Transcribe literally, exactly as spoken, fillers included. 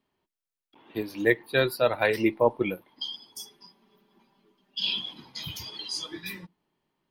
His lectures are highly popular.